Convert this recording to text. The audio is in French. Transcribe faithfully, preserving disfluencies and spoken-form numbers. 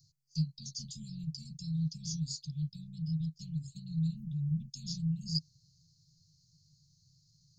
Cette particularité est avantageuse car elle permet d'éviter le phénomène de mutagénèse.